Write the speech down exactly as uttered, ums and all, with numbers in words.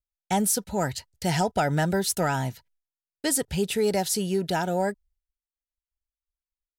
and support to help our members thrive. Visit patriot f c u dot org